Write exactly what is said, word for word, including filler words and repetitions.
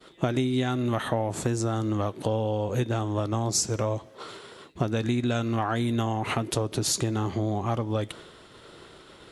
وليا وحافظا وقائدا وناصرا ودليلا وعينا حتى تسكنه أرضك